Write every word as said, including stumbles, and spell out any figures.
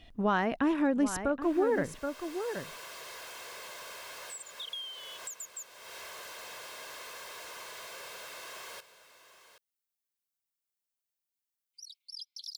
Why, I hardly Why, spoke I a hardly word. spoke a word.